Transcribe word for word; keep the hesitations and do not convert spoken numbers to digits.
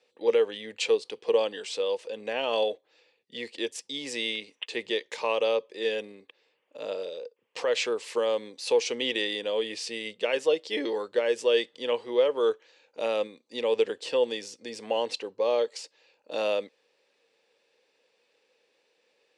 whatever you chose to put on yourself. And now you, it's easy to get caught up in uh, pressure from social media. You know, you see guys like you or guys like, you know, whoever, um, you know, that are killing these, these monster bucks. Um,